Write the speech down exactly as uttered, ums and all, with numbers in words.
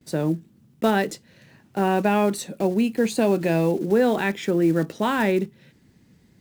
So, but uh, about a week or so ago, Will actually replied